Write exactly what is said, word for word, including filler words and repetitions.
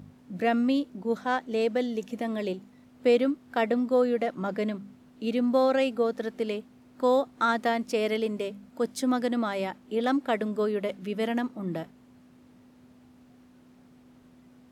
ബ്രഹ്മി ഗുഹ ലേബൽ ലിഖിതങ്ങളിൽ പെരും കടുംഗോയുടെ മകനും ഇരുമ്പോറൈ ഗോത്രത്തിലെ കോ ആതാൻ ചേരലിന്റെ കൊച്ചുമകനുമായ ഇളം കടുംഗോയുടെ വിവരണം ഉണ്ട്.